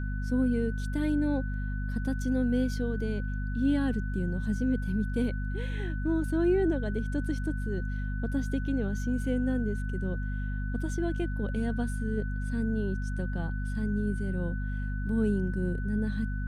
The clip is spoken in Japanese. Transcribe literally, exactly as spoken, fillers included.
そういう機体の形の名称で イーアール っていうのを初めて見て、もうそういうのがね一つ一つ私的には新鮮なんですけど、私は結構エアバスさんにーいちとかさんにーゼロ、ボーイングななはち